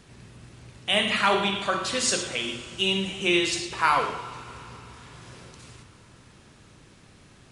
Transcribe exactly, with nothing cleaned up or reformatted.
and how we participate in his power.